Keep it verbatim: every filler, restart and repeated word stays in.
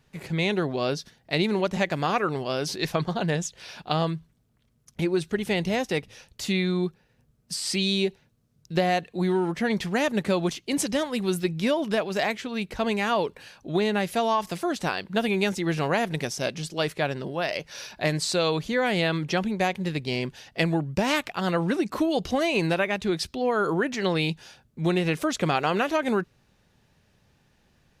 a Commander was, and even what the heck a Modern was, if I'm honest. Um, it was pretty fantastic to see that we were returning to Ravnica, which incidentally was the guild that was actually coming out when I fell off the first time. Nothing against the original Ravnica set, just life got in the way. And so here I am jumping back into the game, and we're back on a really cool plane that I got to explore originally when it had first come out. Now, I'm not talking... Re-